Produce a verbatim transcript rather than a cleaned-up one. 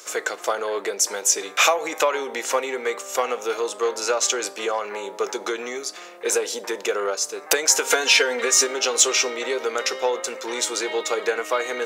F A Cup final against Man City. How he thought it would be funny to make fun of the Hillsborough disaster is beyond me, but the good news is that he did get arrested. Thanks to fans sharing this image on social media, the Metropolitan Police was able to identify him